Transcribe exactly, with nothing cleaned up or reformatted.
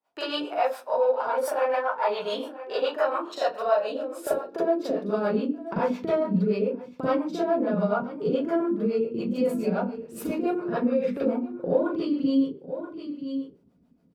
P F O अनुसरण ID एकं चत्वारि सप्त चत्वारि अष्ट द्वे पञ्च नव एकं द्वे इत्यस्य स्थितिम् अन्वेष्टुम् ओ टि पि